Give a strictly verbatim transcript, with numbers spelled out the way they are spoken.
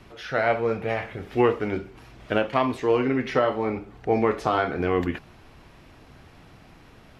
traveling back and forth, and, and I promise we're only going to be traveling one more time, and then we'll be